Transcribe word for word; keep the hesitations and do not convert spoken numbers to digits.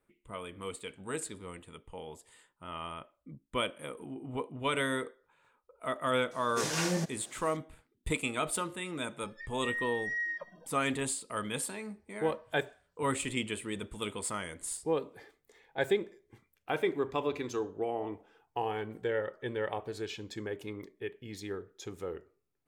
probably most at risk of going to the polls. Uh, but uh, w- what are, are, are, are, is Trump picking up something that the political scientists are missing here? Well, I, or should he just read the political science? Well, I think, I think Republicans are wrong on their, in their opposition to making it easier to vote.